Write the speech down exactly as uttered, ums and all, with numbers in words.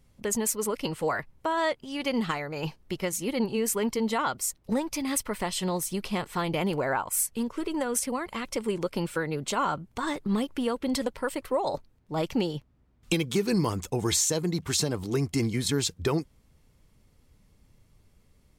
business was looking for. But you didn't hire me because you didn't use LinkedIn Jobs. LinkedIn has professionals you can't find anywhere else, including those who aren't actively looking for a new job, but might be open to the perfect role, like me. In a given month, over seventy percent of LinkedIn users don't